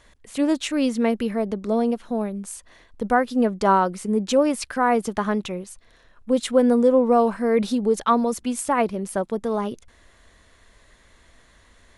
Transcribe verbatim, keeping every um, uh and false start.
Through the trees might be heard the blowing of horns, the barking of dogs, and the joyous cries of the hunters, which when the little Roe heard he was almost beside himself with delight.